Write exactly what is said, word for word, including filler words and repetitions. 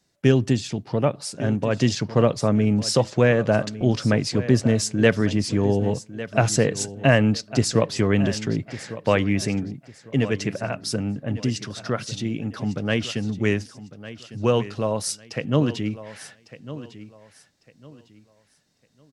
build digital products. And by digital products, I mean software that automates your business, leverages your assets, and disrupts your industry by using innovative apps and, and digital strategy in combination with world-class technology.